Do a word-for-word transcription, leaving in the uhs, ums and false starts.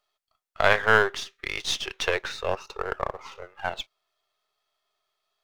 I heard speech-to-text software often has